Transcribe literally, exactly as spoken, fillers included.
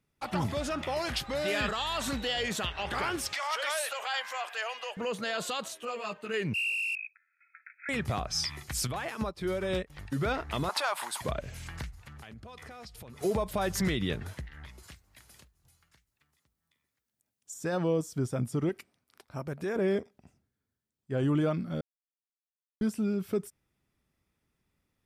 Hat doch bloß einen Ball gespielt. Der Rasen, der ist auch ganz klar geil. Doch einfach, die haben doch bloß einen Ersatztorwart drin. Fehlpass. Zwei Amateure über Amateurfußball. Ein Podcast von Oberpfalz Medien. Servus, wir sind zurück. Habedere. Ja, Julian, äh, ein bisschen verzögert.